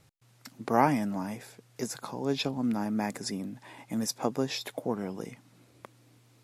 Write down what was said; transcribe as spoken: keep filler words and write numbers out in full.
"Bryan Life" is a college alumni magazine and is published quarterly.